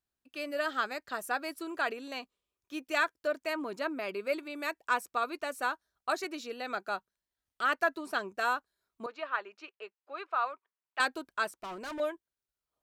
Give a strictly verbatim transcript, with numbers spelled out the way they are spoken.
केंद्र हांवें खासा वेंचून काडिल्लें, कित्याक तर तें म्हज्या मेडीवेल विम्यांत आस्पावीत आसा अशें दिशिल्लें म्हाका. आतां तूं सांगता म्हजी हालींची एक्कूय फावट तातूंत आस्पावना म्हूण?